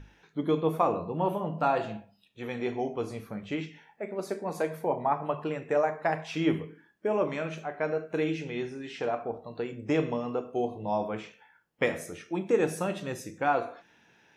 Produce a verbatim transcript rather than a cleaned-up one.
do que eu estou falando. Uma vantagem de vender roupas infantis é que você consegue formar uma clientela cativa, pelo menos a cada três meses, e tirar, portanto, aí demanda por novas peças. O interessante nesse caso